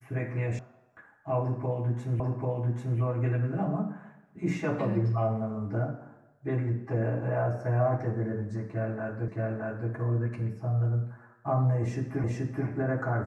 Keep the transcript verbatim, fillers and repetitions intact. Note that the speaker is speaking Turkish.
sürekli yaşam Avrupa olduğu için Avrupa olduğu için zor gelebilir ama iş yapabilme evet. anlamında birlikte veya seyahat edilebilecek yerlerdeki yerlerdeki oradaki insanların anlayışı, Türk, Türklere karşı